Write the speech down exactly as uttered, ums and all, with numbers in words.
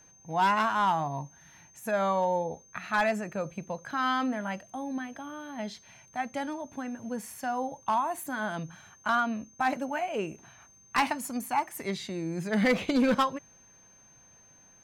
Wow. So how does it go? People come, they're like, oh my gosh, that dental appointment was so awesome. Um, by the way, I have some sex issues, or can you help me?